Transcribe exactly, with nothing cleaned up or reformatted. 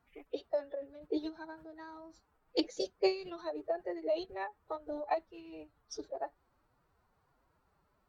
están realmente ellos abandonados. ¿Existen los habitantes de la isla cuando hay que sufragar?